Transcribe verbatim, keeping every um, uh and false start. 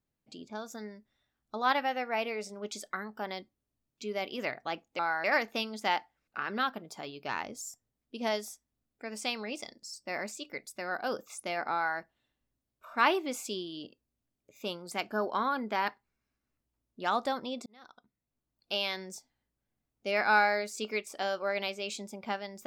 details, and a lot of other writers and witches aren't going to do that either. Like, there are, there are things that I'm not going to tell you guys because for the same reasons. There are secrets, there are oaths, there are privacy things that go on that y'all don't need to know. And there are secrets of organizations and covens